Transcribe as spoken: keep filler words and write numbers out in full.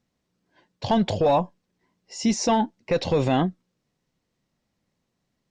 trente-trois, six cent quatre-vingts.